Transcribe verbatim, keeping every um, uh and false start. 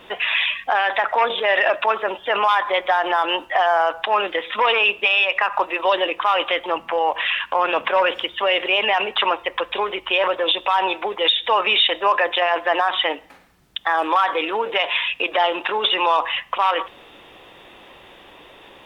Također pozivam sve mlade da nam ponude svoje ideje kako bi voljeli kvalitetno po, ono, provesti svoje vrijeme, a mi ćemo se potruditi evo da u županiji bude što više događaja za naše a, mlade ljude i da im pružimo kvalitetno